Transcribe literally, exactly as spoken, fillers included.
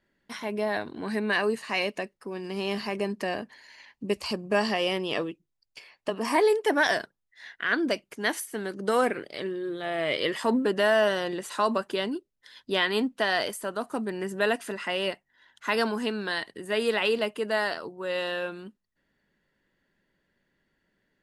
حاجة مهمة قوي في حياتك، وان هي حاجة انت بتحبها يعني قوي. طب هل انت بقى عندك نفس مقدار ال- الحب ده لصحابك يعني؟ يعني انت الصداقة بالنسبة لك في الحياة حاجة مهمة زي العيلة كده و...